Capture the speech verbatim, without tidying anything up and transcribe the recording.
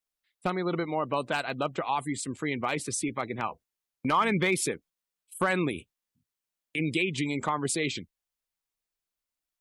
Tell me a little bit more about that. I'd love to offer you some free advice to see if I can help. Non-invasive, friendly, engaging in conversation.